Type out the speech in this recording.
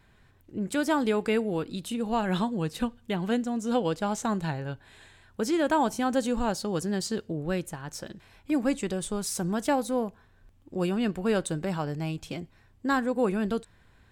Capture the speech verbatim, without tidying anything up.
你就这样留给我一句话，然后我就两分钟之后我就要上台了。我记得当我听到这句话的时候，我真的是五味杂陈，因为我会觉得说什么叫做我永远不会有准备好的那一天。那如果我永远都